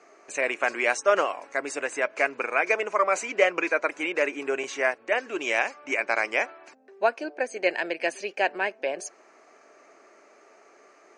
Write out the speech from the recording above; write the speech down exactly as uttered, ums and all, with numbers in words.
Saya Rifan Dwi Astono. Kami sudah siapkan beragam informasi dan berita terkini dari Indonesia dan dunia, di antaranya Wakil Presiden Amerika Serikat Mike Pence